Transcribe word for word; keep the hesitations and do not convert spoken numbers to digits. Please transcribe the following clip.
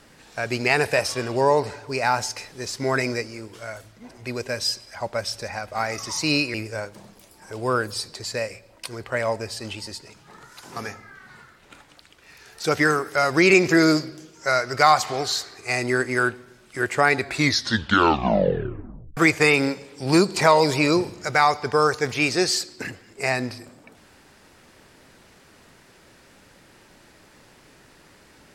uh, being manifested in the world. We ask this morning that you uh, be with us, help us to have eyes to see, uh, the words to say. And we pray all this in Jesus' name. Amen. So if you're uh, reading through uh, the Gospels and you're you're you're trying to piece together everything Luke tells you about the birth of Jesus, and